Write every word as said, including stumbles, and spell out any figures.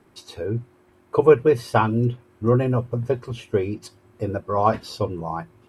Covered with sand, running up a little street in the bright sunlight.